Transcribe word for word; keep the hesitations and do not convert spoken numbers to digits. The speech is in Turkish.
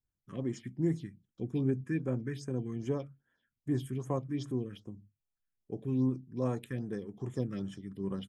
Abi iş bitmiyor ki. Okul bitti. Ben beş sene boyunca bir sürü farklı işle uğraştım. Okuldayken de okurken de aynı şekilde uğraştım.